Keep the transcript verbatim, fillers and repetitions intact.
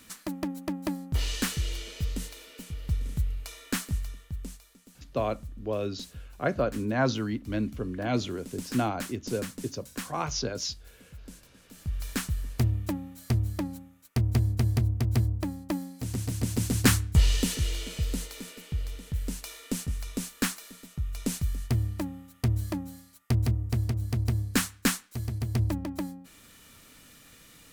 Thought was, I thought Nazarite meant from Nazareth. It's not. It's a it's a process.